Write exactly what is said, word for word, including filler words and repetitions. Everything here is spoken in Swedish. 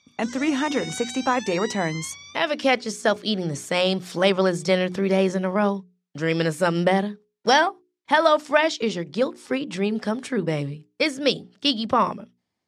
and three hundred sixty-five day returns. Ever catch yourself eating the same flavorless dinner three days in a row? Dreaming of something better? Well, HelloFresh is your guilt-free dream come true, baby. It's me, Keke Palmer.